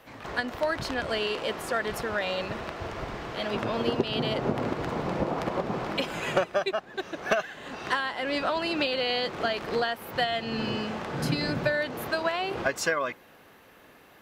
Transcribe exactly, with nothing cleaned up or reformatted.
Unfortunately, it started to rain, and we've only made it. uh, and we've only made it like less than two thirds the way. I'd say we're like